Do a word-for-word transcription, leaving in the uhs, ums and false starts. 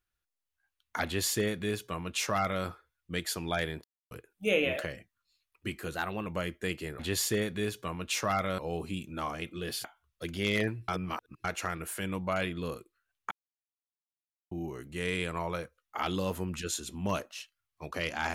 I just said this, but I'm going to try to make some light into it. Yeah, yeah. Okay. Because I don't want nobody thinking, I just said this, but I'm going to try to, oh, he, no, ain't listen. Again, I'm not, not trying to offend nobody. Look, I, who are gay and all that, I love them just as much. Okay. I